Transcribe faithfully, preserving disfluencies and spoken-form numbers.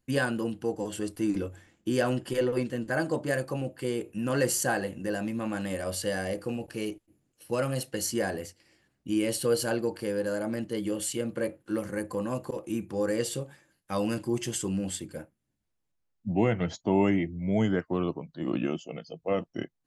cambiando un poco su estilo. Y aunque lo intentaran copiar, es como que no les sale de la misma manera. O sea, es como que fueron especiales. Y eso es algo que verdaderamente yo siempre los reconozco y por eso aún escucho su música. Bueno, estoy muy de acuerdo contigo, yo en esa parte.